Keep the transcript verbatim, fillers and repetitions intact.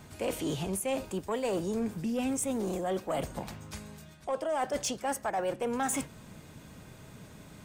Que fíjense, tipo legging, bien ceñido al cuerpo. Otro dato, chicas, para verte más